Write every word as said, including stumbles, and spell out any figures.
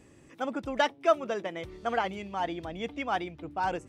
നമുക്ക് തുടക്കം മുതൽ തന്നെ നമ്മുടെ അനിയന്മാരെയും അനിയത്തിമാരെയും പ്രിപ്പയർ